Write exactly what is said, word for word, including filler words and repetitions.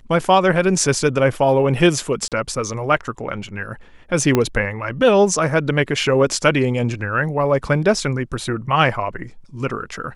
My father had insisted that I follow in his footsteps as an electrical engineer. As he was paying my bills, I had to make a show at studying engineering while I clandestinely pursued my hobby, literature.